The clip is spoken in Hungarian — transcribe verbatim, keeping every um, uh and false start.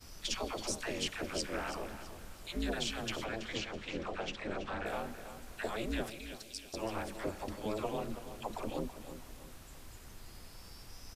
és csatlakozz te is, kedves Grázol. Ingyenesen csak a legfrissebb két adást éred már el, de ha innen figyelhetsz az online oldalon, akkor ott